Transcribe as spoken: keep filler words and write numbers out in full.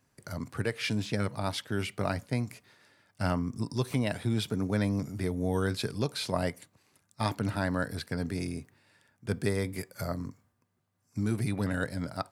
um, predictions yet of Oscars, but I think um, looking at who's been winning the awards, it looks like Oppenheimer is going to be the big um, movie winner in the